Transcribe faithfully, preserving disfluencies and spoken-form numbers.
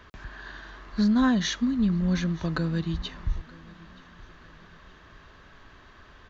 знаешь мы не можем поговорить